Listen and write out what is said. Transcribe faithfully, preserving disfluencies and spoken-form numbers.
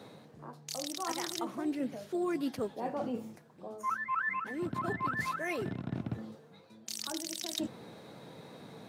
Uh, oh, you got I got one hundred forty tokens. tokens. I got these. Uh, I need tokens straight. one hundred twenty.